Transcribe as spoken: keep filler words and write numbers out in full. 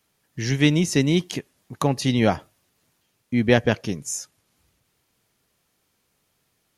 Juveni Scenic continua. Hubert Perkins.